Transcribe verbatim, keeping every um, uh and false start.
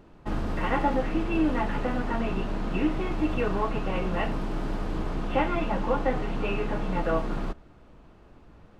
体の不自由な方のために優先席を設けてあります。車内が混雑している時など